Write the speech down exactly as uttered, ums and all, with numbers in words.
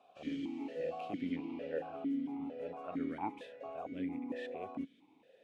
and keeping it there and under wraps without letting it escape.